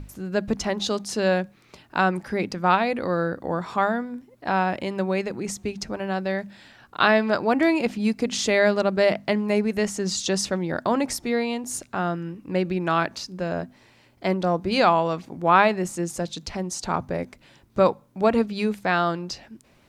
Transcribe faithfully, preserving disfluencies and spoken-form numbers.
the potential to um, create divide or, or harm uh, in the way that we speak to one another. I'm wondering if you could share a little bit, and maybe this is just from your own experience, um, maybe not the end-all be-all of why this is such a tense topic, but what have you found